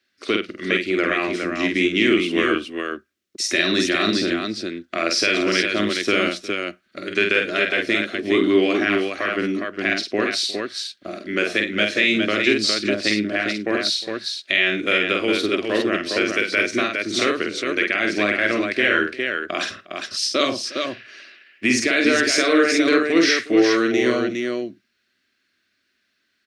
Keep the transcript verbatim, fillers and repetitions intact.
clip making the rounds from G B News where, where Stanley Johnson, Johnson uh, says uh, when it says comes when it to, comes to uh, that, that, that I think, I think we, we will have, will carbon, have carbon passports, passports uh, methane, methane, methane budgets, budgets, methane passports, passports and uh, the host of the program says that that's not conservative. The guy's like, I don't care. care. Uh, uh, so, so these guys are accelerating their push for neo.